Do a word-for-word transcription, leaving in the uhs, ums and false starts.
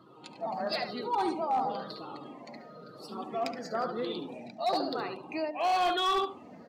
Yes, you. Oh, stop, stop me. Oh my goodness. Oh no!